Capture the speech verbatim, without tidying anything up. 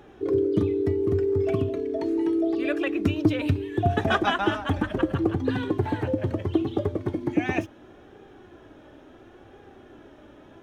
You look like a D J.